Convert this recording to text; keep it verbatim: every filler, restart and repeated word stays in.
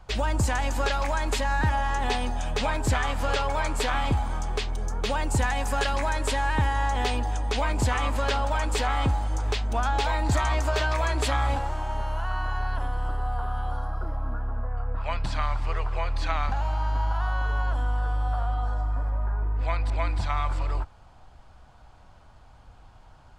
One time for the one time, one time for the one time, one time for the one time, one time for the one time, one time for the one time, one time for the one time, one one time for the